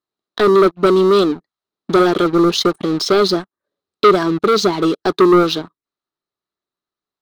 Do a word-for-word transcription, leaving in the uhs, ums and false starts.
En l'adveniment de la Revolució Francesa era empresari a Tolosa.